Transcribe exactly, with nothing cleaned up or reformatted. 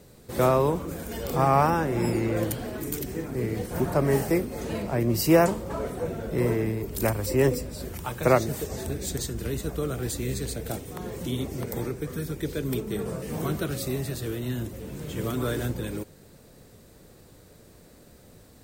A eh, eh, justamente a iniciar eh, las residencias. Acá se, se centraliza todas las residencias acá. Y con respecto a eso, ¿qué permite? ¿Cuántas residencias se venían llevando adelante en el lugar?